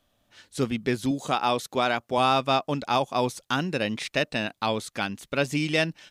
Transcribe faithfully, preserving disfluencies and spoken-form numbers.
sowie Besucher aus Guarapuava und auch aus anderen Städten aus ganz Brasilien